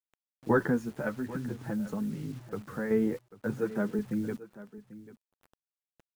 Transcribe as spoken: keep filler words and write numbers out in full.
Work as if everything depends on me, but pray as if everything depends.